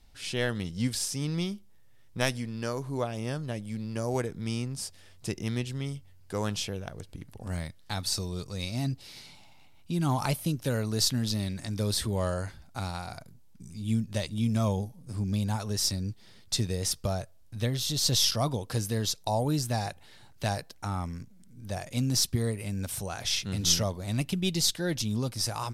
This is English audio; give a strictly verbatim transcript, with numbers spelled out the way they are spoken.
Share me. You've seen me. Now you know who I am. Now you know what it means to image me. Go and share that with people. Right. Absolutely. And, you know, I think there are listeners and, and those who are, uh, you, that you know, who may not listen to this, but there's just a struggle because there's always that, that, um, that in the spirit, in the flesh, mm-hmm. and struggle. And it can be discouraging. You look and say, oh